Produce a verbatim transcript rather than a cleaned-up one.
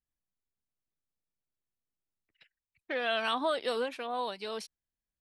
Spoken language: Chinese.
是，然后有的时候我就